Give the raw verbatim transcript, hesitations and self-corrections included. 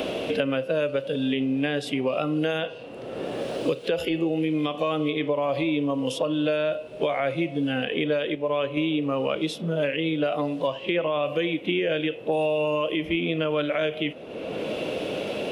مثابة للناس وأمنا واتخذوا من مقام إبراهيم مصلى وعهدنا إلى إبراهيم وإسماعيل أن طهرا بيتي للطائفين والعاكفين